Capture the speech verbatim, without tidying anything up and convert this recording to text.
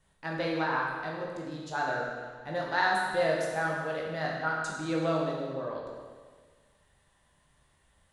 And they laughed and looked at each other, and at last Bibbs found what it meant not to be alone in the world.